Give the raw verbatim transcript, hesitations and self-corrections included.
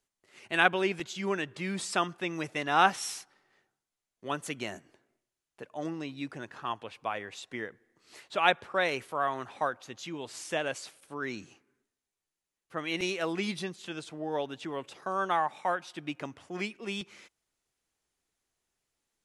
And I believe that you want to do something within us, once again, that only you can accomplish by your Spirit. So I pray for our own hearts that you will set us free from any allegiance to this world, that you will turn our hearts to be completely